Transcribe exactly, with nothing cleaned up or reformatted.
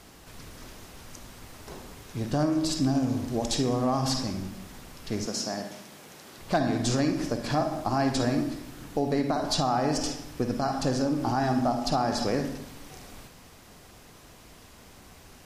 You don't know what you are asking, Jesus said. Can you drink the cup I drink, or be baptized with the baptism I am baptized with?